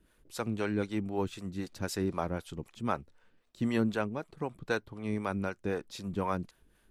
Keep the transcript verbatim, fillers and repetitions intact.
협상 전략이 무엇인지 자세히 말할 순 없지만 김 위원장과 트럼프 대통령이 만날 때 진정한